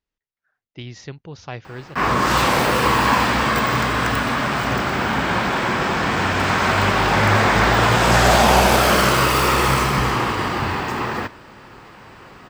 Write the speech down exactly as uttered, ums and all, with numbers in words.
These simple ciphers